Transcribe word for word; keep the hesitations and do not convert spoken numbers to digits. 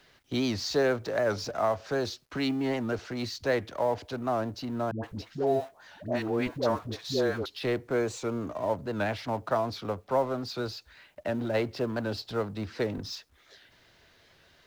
He served as our first premier in the Free State after nineteen ninety-four and went on to serve as chairperson of the National Council of Provinces and later Minister of Defense.